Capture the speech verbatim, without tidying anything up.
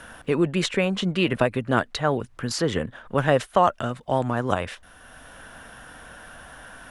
It would be strange indeed if I could not tell with precision what I have thought of all my life.